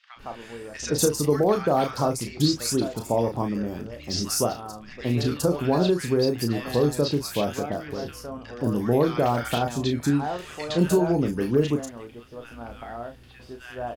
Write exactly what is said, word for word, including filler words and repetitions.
Probably. It says, so the Lord God caused a deep sleep to fall upon the man, and he slept. And he took one of his ribs, and he closed up his flesh at that place. And the Lord God fashioned into, into a woman the rib which...